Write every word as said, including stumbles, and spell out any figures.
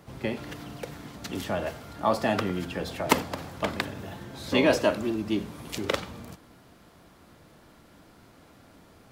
Okay? You try that. I'll stand here, you just try pumping it. So you gotta step really deep through it.